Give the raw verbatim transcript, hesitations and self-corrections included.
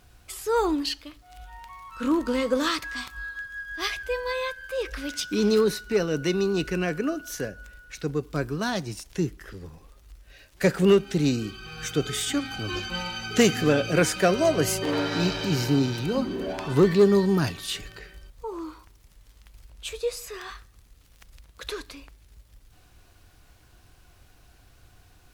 Солнышко, круглое, гладкое. Ах ты моя тыквочка. И не успела Доминика нагнуться, чтобы погладить тыкву, как внутри что-то щелкнуло, тыква раскололась, и из нее выглянул мальчик. О, чудеса! Кто ты?